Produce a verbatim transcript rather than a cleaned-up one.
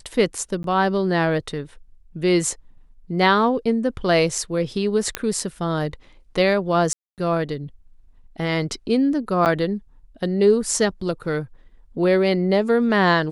fits the Bible narrative, viz., now in the place where he was crucified there was a garden, and in the garden a new sepulchre, wherein never man